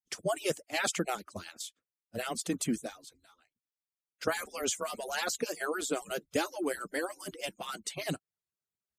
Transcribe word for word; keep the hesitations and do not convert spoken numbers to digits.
twentieth astronaut class, announced in two thousand nine. Travelers from Alaska, Arizona, Delaware, Maryland, and Montana